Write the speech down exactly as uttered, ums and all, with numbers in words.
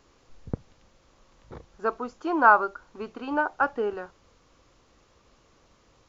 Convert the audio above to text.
запусти навык витрина отеля